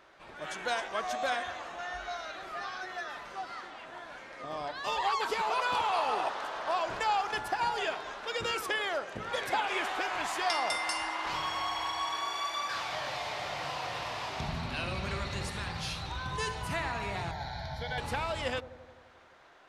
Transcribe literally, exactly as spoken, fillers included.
Watch your back, watch your back. Oh, oh, oh look out, no! Oh, no, Natalya! Look at this here! Natalya's pinned Michelle! The winner of this match, Natalya! So Natalya has...